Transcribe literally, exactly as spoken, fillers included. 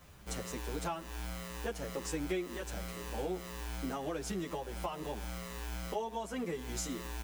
一齊食早餐，一齊讀聖經，一齊祈禱，然後我哋先至各地返工。個個星期如是。